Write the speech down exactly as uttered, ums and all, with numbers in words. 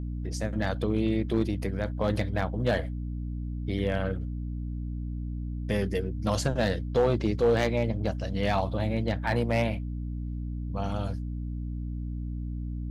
Để xem nào, tôi tôi thì thực ra coi nhạc nào cũng vậy. Thì uh, để, để nói xem này, tôi thì tôi hay nghe nhạc Nhật là nhiều, tôi hay nghe nhạc anime và